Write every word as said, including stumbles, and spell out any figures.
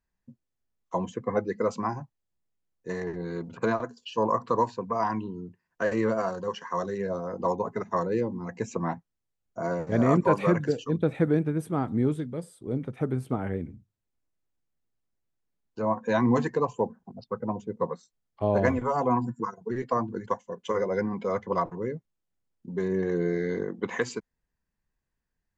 او موسيقى هاديه كده اسمعها، آه، بتخليني اركز في الشغل اكتر، وافصل بقى عن ال- اي بقى دوشه حواليا، ضوضاء كده حواليا ما اركزش معاها. يعني آه، امتى افضل بقى تحب اركز في الشغل. امتى تحب انت تسمع ميوزك بس، وامتى تحب تسمع اغاني؟ زي ما- يعني موزيك كده الصبح اسمع كده موسيقى بس. اغاني اه. بقى لو انا في العربيه طبعا تبقى دي تحفه، تشغل اغاني وانت راكب العربيه، ب... بتحس